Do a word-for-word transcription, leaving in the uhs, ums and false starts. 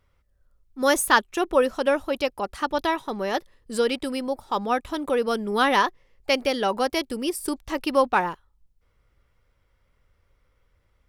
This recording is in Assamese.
মই ছাত্ৰ পৰিষদৰ সৈতে কথা পতাৰ সময়ত যদি তুমি মোক সমৰ্থন কৰিব নোৱাৰা তেন্তে লগতে তুমি চুপ থাকিবও পাৰা।